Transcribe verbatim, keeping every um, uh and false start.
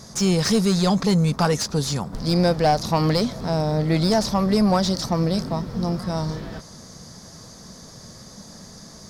été réveillé en pleine nuit par l'explosion. L'immeuble a tremblé, euh, le lit a tremblé, moi j'ai tremblé, quoi. Donc, euh...